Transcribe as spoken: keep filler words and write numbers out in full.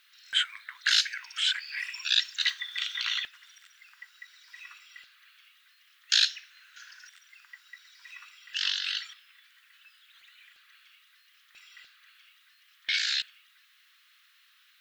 Sono due capie rosse.